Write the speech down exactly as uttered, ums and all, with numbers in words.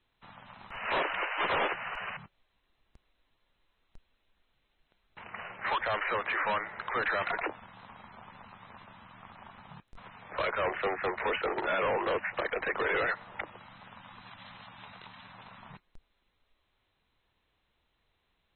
Full-com seven two four one, clear traffic. Flycom seven seven four seven, add all notes, not going to take radio air.